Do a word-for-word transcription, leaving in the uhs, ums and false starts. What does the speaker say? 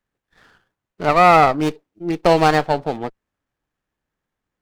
แล้วก็มีมีโตมาเนี่ยผมผม